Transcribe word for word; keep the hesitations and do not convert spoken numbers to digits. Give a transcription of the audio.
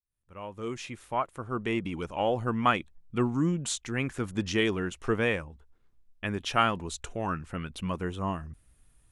But although she fought for her baby with all her might, the rude strength of the jailers prevailed, and the child was torn from its mother's arm.